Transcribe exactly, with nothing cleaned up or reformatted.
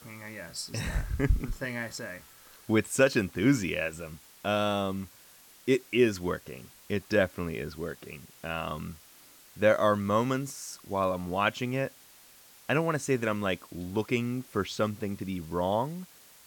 thing, I guess, is that the thing I say. With such enthusiasm. Um, it is working. It definitely is working. Um, there are moments while I'm watching it, I don't want to say that I'm like looking for something to be wrong,